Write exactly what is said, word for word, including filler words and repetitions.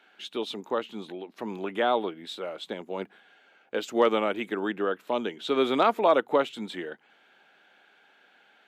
Still some questions from the legality uh, standpoint as to whether or not he could redirect funding. So there's an awful lot of questions here.